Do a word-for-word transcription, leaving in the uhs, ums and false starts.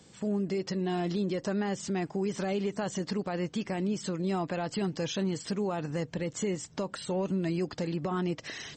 fundit në lindje të mesme ku Izraeli tha se trupat e tij kanë nisur një operacion të shënjestruar dhe preciz toksor në jug të Libanit.